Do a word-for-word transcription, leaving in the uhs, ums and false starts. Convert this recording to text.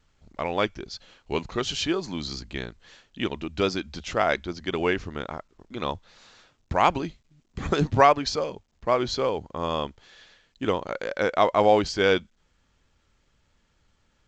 I don't like this. Well, Claressa Shields loses again. You know, does it detract? Does it get away from it? I, you know, probably, probably so, probably so. Um, you know, I, I, I've always said